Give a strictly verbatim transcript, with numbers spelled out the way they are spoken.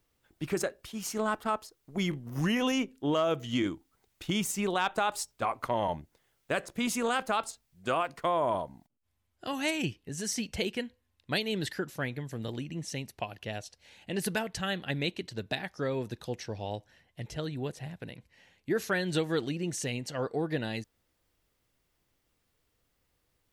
Because at P C Laptops, we really love you. P C laptops dot com. That's P C laptops dot com. Oh, hey, is this seat taken? My name is Kurt Franken from the Leading Saints podcast, and it's about time I make it to the back row of the Culture Hall and tell you what's happening. Your friends over at Leading Saints are organized